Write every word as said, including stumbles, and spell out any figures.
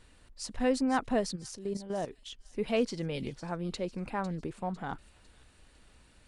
Supposing that person was Selina Loach, who hated Amelia for having taken Caranby from her.